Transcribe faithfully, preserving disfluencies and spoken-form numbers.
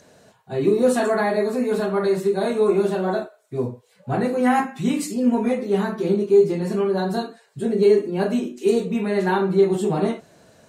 यो यो साइडबाट आइरहेको छ, यो साइडबाट यसरी गयो, यो यो साइडबाट यो भनेको यहाँ फिक्स इन मोमेन्ट यहाँ केही न केही जेनेरेसन हुन जान्छ। जुन यदि ए बी मैले नाम दिएको छु भने